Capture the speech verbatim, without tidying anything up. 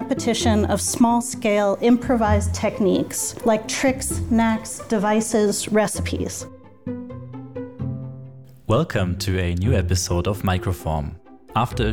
repetition of small-scale improvised techniques like tricks, knacks, devices, recipes. Welcome to a new episode of Microform. After a